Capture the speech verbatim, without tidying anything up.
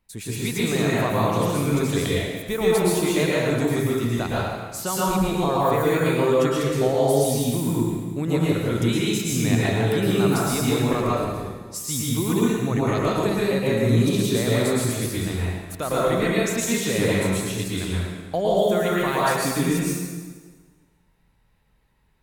Существительное во множественном числе. В первом случае это будет выглядеть так. Some people are very allergic to all seafood. У некоторых людей сильная аллергия на все морепродукты. Seafood, морепродукты, это неисчисляемое существительное. Второй пример с исчисляемым существительным. All thirty-five students